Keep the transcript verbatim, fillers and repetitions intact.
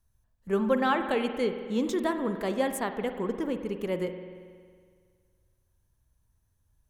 ரொம்ப நாள் கழித்து இன்றுதான் உன் கையால் சாப்பிட கொடுத்து வைத்திருக்கிறது.